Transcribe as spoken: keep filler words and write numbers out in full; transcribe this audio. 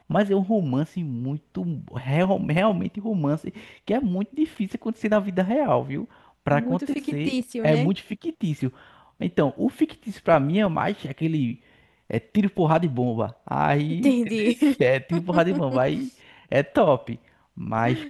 Mas é um romance muito, real- realmente romance, que é muito difícil acontecer na vida real, viu? Pra Muito acontecer, fictício, é né? muito fictício. Então, o fictício pra mim é mais aquele é tiro, porrada e bomba. Aí, Entendi. é tiro, porrada e bomba. Aí é top. Mas